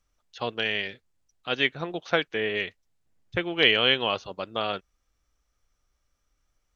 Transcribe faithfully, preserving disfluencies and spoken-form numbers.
전에 아직 한국 살 때 태국에 여행 와서 만난